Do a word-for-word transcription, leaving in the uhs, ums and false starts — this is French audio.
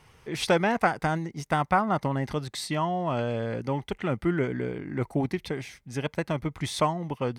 Justement, t'en, t'en, il t'en parle dans ton introduction, euh, donc tout un peu le, le, le côté, je dirais peut-être un peu plus sombre